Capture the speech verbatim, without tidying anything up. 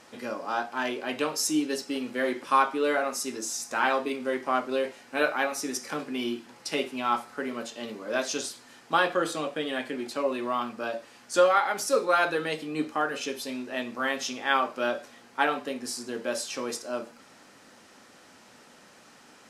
go. I, I, I don't see this being very popular. I don't see this style being very popular. I don't, I don't see this company taking off pretty much anywhere. That's just my personal opinion. I could be totally wrong, but so I, I'm still glad they're making new partnerships and, and branching out, but I don't think this is their best choice of